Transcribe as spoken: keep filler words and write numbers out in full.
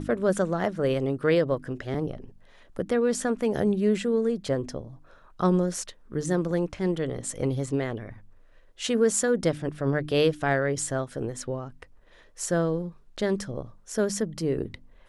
Fred was a lively and agreeable companion, but there was something unusually gentle, almost resembling tenderness in his manner. She was so different from her gay, fiery self in this walk, so gentle, so subdued,